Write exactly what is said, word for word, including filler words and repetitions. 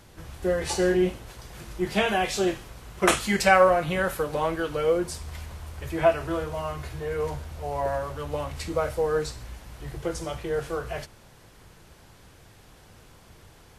very sturdy. You can actually put a Q tower on here for longer loads. If you had a really long canoe or real long two by fours, you could put some up here for extra.